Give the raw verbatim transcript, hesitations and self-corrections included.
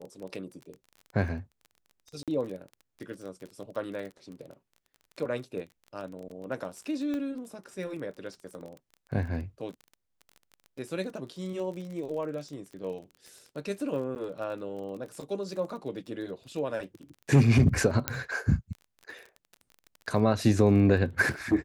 その件について。はいはい。久しぶりよみたいな言ってくれてたんですけど、その他にいないしみたいな。今日 ライン 来て、あのー、なんかスケジュールの作成を今やってるらしくて、その、はいはい。で、それが多分金曜日に終わるらしいんですけど、まあ、結論、あのー、なんかそこの時間を確保できる保証はないっていう。さ、かまし損だよ。